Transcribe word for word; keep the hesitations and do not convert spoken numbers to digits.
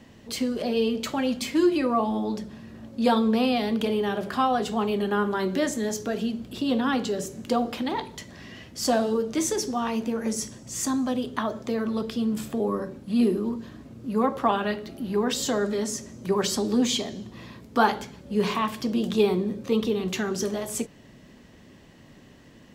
To a twenty-two-year-old young man getting out of college wanting an online business, but he, he and I just don't connect. So this is why there is somebody out there looking for you, your product, your service, your solution. But you have to begin thinking in terms of that